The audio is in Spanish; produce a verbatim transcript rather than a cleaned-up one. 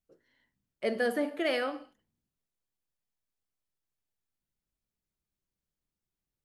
Entonces creo,